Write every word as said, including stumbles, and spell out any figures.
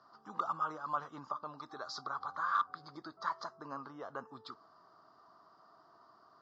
Juga amalia-amalia infaknya mungkin tidak seberapa, tapi begitu cacat dengan riya dan ujub.